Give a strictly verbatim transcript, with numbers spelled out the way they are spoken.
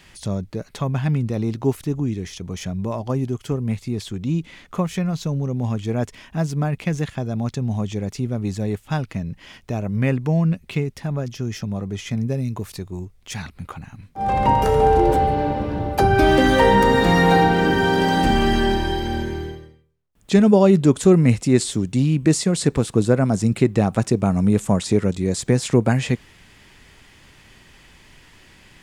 تا به همین دلیل گفتگویی داشته باشم با آقای دکتر مهدی سودی، کارشناس امور مهاجرت از مرکز خدمات مهاجرتی و ویزای فالکن در ملبورن که توجه شما را به شنیدن این گفتگو جلب می‌کنم. جناب آقای دکتر مهدی سودی، بسیار سپاسگزارم از اینکه دعوت برنامه فارسی رادیو اسپیس رو برش